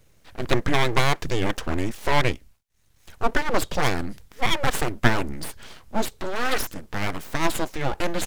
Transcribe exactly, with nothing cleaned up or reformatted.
and comparing that to the year twenty thirty. Obama's plan, very much like Biden's, was blasted by the fossil fuel industry